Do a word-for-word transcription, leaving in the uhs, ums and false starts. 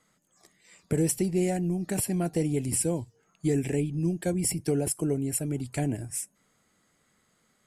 Pero esta idea nunca se materializó y el rey nunca visitó las colonias americanas.